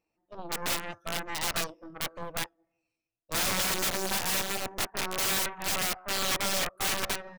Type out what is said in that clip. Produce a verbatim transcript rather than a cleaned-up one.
إن الله كان عليكم رقيبا يا أيها الذين آمنوا اتقوا الله وقولوا قولا